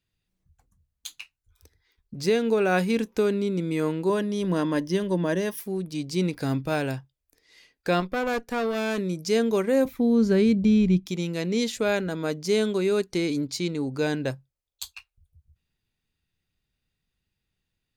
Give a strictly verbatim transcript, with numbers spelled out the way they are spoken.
Jengo la Hilton ni miongoni mwa majengo marefu jijini Kampala. Kampala Tower ni jengo refu zaidi likilinganishwa na majengo yote nchini Uganda.